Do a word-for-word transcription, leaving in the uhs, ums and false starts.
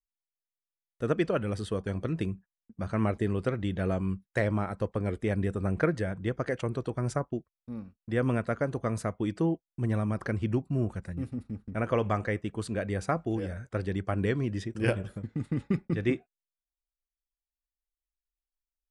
Tetapi itu adalah sesuatu yang penting. Bahkan Martin Luther di dalam tema atau pengertian dia tentang kerja, dia pakai contoh tukang sapu. Hmm. Dia mengatakan tukang sapu itu menyelamatkan hidupmu katanya. Karena kalau bangkai tikus nggak dia sapu, yeah. ya terjadi pandemi di situ. Yeah. Gitu. Jadi